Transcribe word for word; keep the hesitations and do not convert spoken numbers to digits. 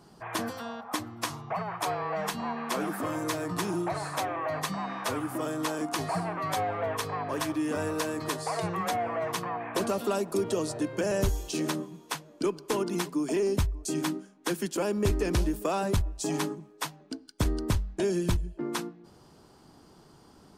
Why you fine like this? Why you fine like this? Why you the eye like this? Butterfly go just dey pet you. Nobody go hate you. If you try make them dey fight you. Hey.